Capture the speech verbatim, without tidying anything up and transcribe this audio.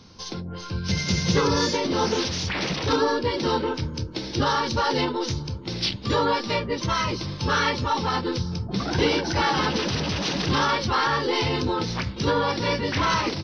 Tudo em dobro, tudo em dobro. Nós valemos duas vezes mais, mais malvados e descarados. Nós valemos duas vezes mais.